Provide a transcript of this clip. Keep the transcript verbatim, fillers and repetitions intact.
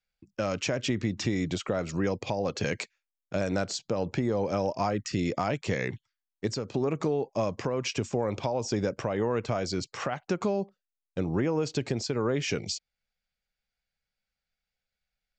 uh, ChatGPT describes Realpolitik, and that's spelled P O L I T I K. It's a political approach to foreign policy that prioritizes practical and realistic considerations